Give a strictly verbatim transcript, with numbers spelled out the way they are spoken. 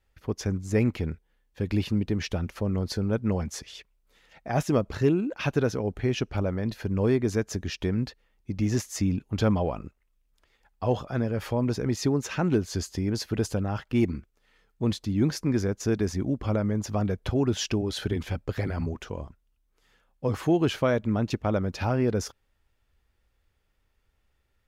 Prozent senken, verglichen mit dem Stand von neunzehnhundertneunzig. Erst im April hatte das Europäische Parlament für neue Gesetze gestimmt, die dieses Ziel untermauern. Auch eine Reform des Emissionshandelssystems wird es danach geben. Und die jüngsten Gesetze des E U-Parlaments waren der Todesstoß für den Verbrennermotor. Euphorisch feierten manche Parlamentarier das